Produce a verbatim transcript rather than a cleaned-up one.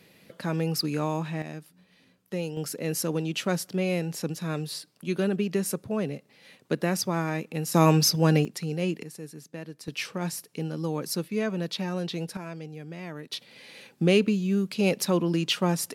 Comings, we all have things. And so when you trust man, sometimes you're going to be disappointed. But that's why in Psalms one eighteen eight, it says it's better to trust in the Lord. So if you're having a challenging time in your marriage, maybe you can't totally trust